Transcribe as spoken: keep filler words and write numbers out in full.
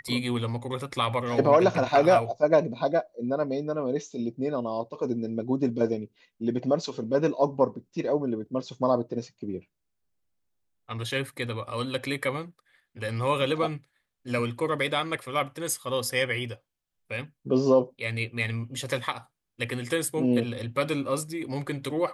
تيجي ولما الكوره تطلع بره طيب هقول وممكن لك على حاجه تلحقها. افاجئك بحاجه، ان انا بما ان انا مارست الاثنين، انا اعتقد ان المجهود البدني اللي بتمارسه في البادل اكبر بكتير قوي من اللي بتمارسه في ملعب التنس الكبير. انا شايف كده بقى، اقول لك ليه كمان. لان هو اه غالبا لو الكرة بعيدة عنك في ملعب التنس خلاص هي بعيدة، فاهم؟ بالظبط. يعني يعني مش هتلحقها. لكن التنس ممكن، امم البادل قصدي، ممكن تروح